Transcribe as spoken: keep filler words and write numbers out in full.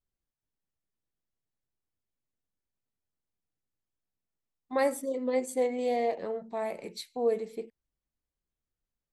Mas, mas ele é é um pai, é, tipo, ele fica.